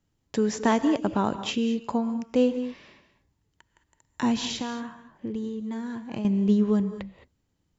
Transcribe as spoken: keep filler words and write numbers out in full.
to study about Chee Kong Tet, Aisha, Lena, and Lee Wen.